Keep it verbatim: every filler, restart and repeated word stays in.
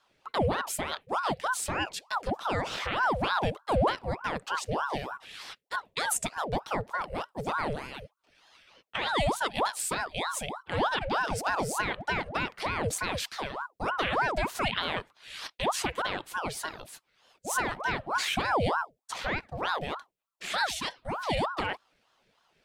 A website where you can search and compare highly rated and network actors' news and instantly book your appointment with online. I use it and it's so easy. All you do is go to zap dot com slash com or download their free app and check it out for yourself. Zap will show you top rated, patient review